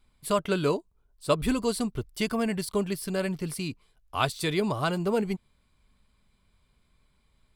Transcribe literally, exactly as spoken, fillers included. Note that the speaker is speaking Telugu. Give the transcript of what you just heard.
రిసార్ట్లలో సభ్యుల కోసం ప్రత్యేకమైన డిస్కౌంట్లు ఇస్తున్నారని తెలిసి ఆశ్చర్యం, ఆనందం అనిపించింది.